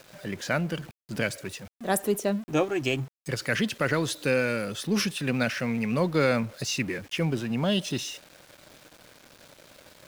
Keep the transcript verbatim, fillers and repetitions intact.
Александр, здравствуйте. Здравствуйте. Добрый день. Расскажите, пожалуйста, слушателям нашим немного о себе. Чем вы занимаетесь?